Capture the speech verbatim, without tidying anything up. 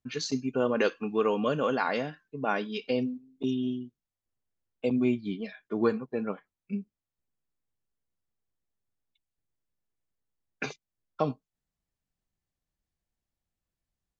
Justin Bieber mà đợt vừa rồi mới nổi lại á, cái bài gì em đi em đi gì nhỉ, tôi quên mất tên rồi. Ừ. Không,